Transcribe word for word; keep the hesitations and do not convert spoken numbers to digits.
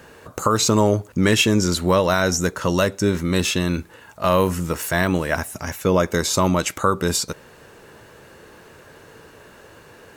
personal missions as well as the collective mission of the family. I, th- I feel like there's so much purpose